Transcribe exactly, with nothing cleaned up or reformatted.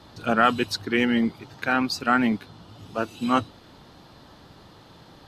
A rabbit screaming. It comes running, but not